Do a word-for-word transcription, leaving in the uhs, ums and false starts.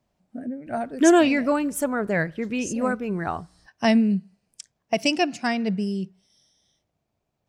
I don't know how to explain No, no, you're it. going somewhere there. You're being, you are being real. I'm, I think I'm trying to be